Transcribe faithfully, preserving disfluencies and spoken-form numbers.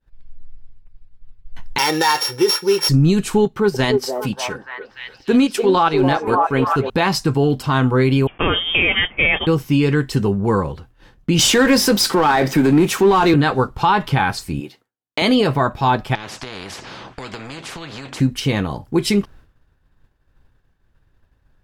And that's this week's Mutual Presents feature. The Mutual Audio Network brings the best of old-time radio theater to the world. Be sure to subscribe through the Mutual Audio Network podcast feed, any of our podcast days, or the Mutual YouTube channel, which includes